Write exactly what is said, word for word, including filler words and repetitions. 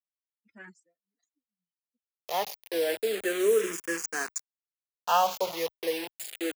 That's true. I think the rule is just that half of your plate should